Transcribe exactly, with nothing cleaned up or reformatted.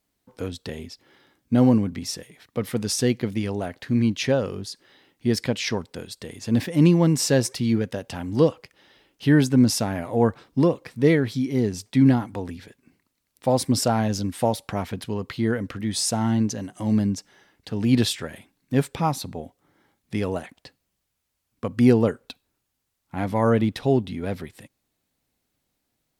those days, no one would be saved. But for the sake of the elect whom he chose, he has cut short those days. And if anyone says to you at that time, look, here's the Messiah, or look, there he is, do not believe it. False messiahs and false prophets will appear and produce signs and omens to lead astray, if possible, the elect. But be alert. I have already told you everything.